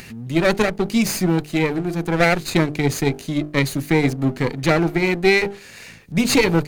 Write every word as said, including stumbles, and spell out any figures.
Dirò tra pochissimo chi è venuto a trovarci, anche se chi è su Facebook già lo vede. Dicevo